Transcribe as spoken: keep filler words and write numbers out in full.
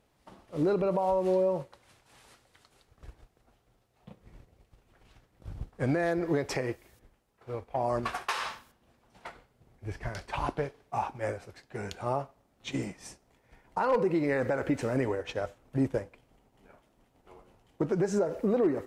a little bit of olive oil. And then we're going to take a little parm and just kind of top it. Oh, man, this looks good, huh? Jeez. I don't think you can get a better pizza anywhere, Chef. What do you think? No. No way. With the, this is a, literally a